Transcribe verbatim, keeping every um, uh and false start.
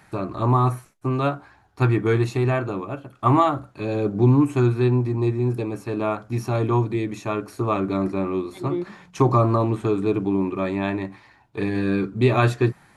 Ama aslında tabii böyle şeyler de var. Ama e, bunun sözlerini dinlediğinizde mesela This I Love diye bir şarkısı var Guns N' Hı Roses'ın. hı. Çok anlamlı sözleri bulunduran yani e, bir aşk